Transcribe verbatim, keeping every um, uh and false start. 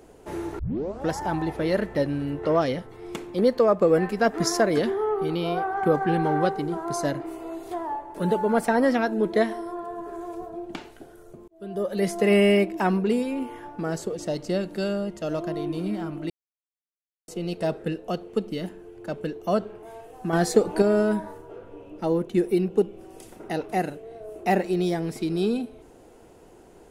plus amplifier dan toa ya. Ini toa bawaan kita besar ya, ini dua puluh lima watt, ini besar. Untuk pemasangannya sangat mudah. Untuk listrik ampli masuk saja ke colokan ini ampli. Sini kabel output ya, kabel out masuk ke audio input L R. R ini yang sini,